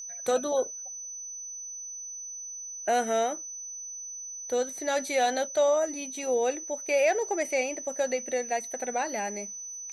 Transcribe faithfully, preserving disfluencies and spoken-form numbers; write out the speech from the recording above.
Todo, aham, todo final de ano eu tô ali de olho, porque eu não comecei ainda porque eu dei prioridade para trabalhar, né?